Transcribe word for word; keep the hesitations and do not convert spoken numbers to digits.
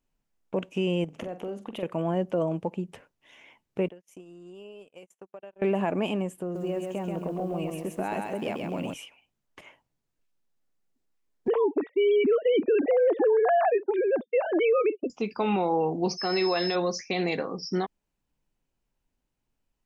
porque trato de escuchar como de todo un poquito. Pero sí, esto para relajarme en estos días que ando como muy estresada estaría buenísimo. Estoy como buscando igual nuevos géneros, ¿no?